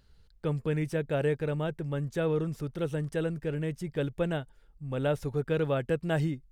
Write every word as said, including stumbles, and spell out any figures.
कंपनीच्या कार्यक्रमात मंचावरून सूत्रसंचालन करण्याची कल्पना मला सुखकर वाटत नाही.